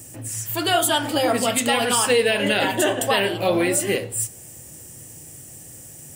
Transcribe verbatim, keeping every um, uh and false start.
For those unclear of what's going on, you can never say that enough. That it always hits.